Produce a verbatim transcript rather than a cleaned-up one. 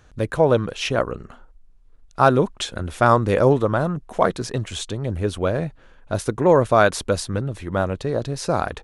They call him Charon. I looked and found the older man quite as interesting in his way as the glorified specimen of humanity at his side.